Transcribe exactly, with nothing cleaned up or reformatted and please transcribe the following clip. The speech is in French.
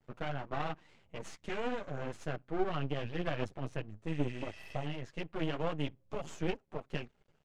là-bas, est-ce que euh, ça peut engager la responsabilité des lois de fin? Est-ce qu'il peut y avoir des poursuites pour quelqu'un